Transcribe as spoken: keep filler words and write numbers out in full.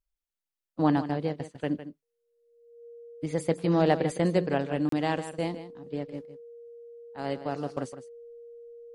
Bueno, acá habría que hacer... Dice séptimo de la presente, pero al renumerarse habría que adecuarlo por